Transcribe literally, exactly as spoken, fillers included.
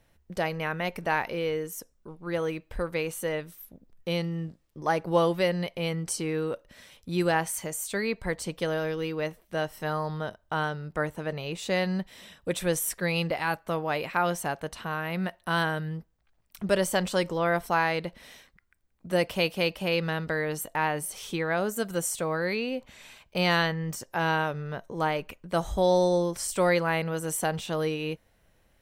dynamic that is really pervasive in like woven into U S history, particularly with the film um, Birth of a Nation, which was screened at the White House at the time, um, but essentially glorified the K K K members as heroes of the story. And um, like the whole storyline was essentially